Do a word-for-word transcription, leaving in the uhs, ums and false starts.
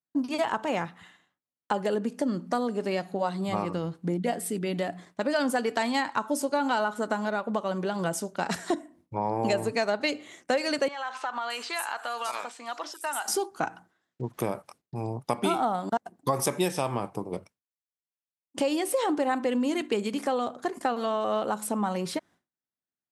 Dia apa ya, agak lebih kental gitu ya kuahnya gitu, Heeh. beda sih beda. Tapi kalau misal ditanya aku suka nggak laksa Tangerang, aku bakalan bilang nggak suka. Nggak Oh. suka, tapi tapi kalau ditanya laksa Malaysia atau laksa Heeh. Singapura suka nggak? Suka. Suka, oh tapi Heeh, nggak konsepnya sama atau enggak? Kayaknya sih hampir-hampir mirip ya. Jadi kalau kan kalau laksa Malaysia